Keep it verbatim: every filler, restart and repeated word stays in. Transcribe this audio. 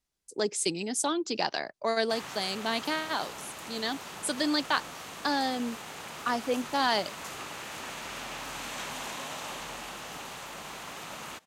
like singing a song together or like playing my cows, you know, something like that. Um, I think that